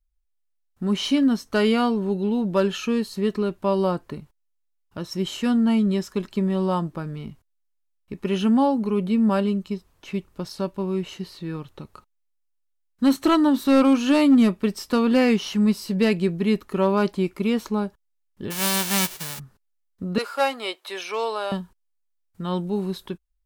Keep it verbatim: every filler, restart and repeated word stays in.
Мужчина стоял в углу большой светлой палаты, освещенной несколькими лампами, и прижимал к груди маленький, чуть посапывающий сверток. На странном сооружении, представляющем из себя гибрид кровати и кресла, лежал. Дыхание тяжелое, на лбу выступил